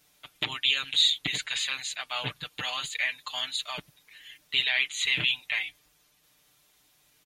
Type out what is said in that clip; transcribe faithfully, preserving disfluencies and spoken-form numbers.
Podium's discussions about the pros and cons of daylight saving time.